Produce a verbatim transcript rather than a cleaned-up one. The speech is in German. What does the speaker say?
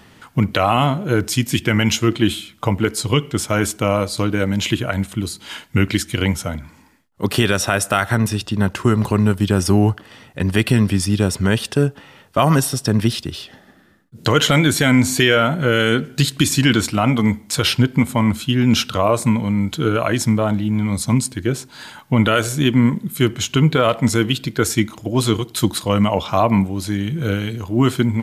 Und da äh, zieht sich der Mensch wirklich komplett zurück. Das heißt, da soll der menschliche Einfluss möglichst gering sein. Okay, das heißt, da kann sich die Natur im Grunde wieder so entwickeln, wie sie das möchte. Warum ist das denn wichtig? Deutschland ist ja ein sehr äh, dicht besiedeltes Land und zerschnitten von vielen Straßen und äh, Eisenbahnlinien und Sonstiges. Und da ist es eben für bestimmte Arten sehr wichtig, dass sie große Rückzugsräume auch haben, wo sie äh, Ruhe finden.